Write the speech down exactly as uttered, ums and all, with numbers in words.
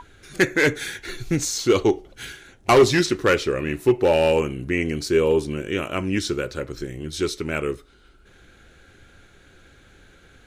So I was used to pressure. I mean, football and being in sales, and you know, I'm used to that type of thing. It's just a matter of